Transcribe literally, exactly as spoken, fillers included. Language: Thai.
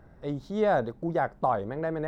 ไอ้เหี้ยเดี๋ยวกูอยากต่อยแม่งได้ไหม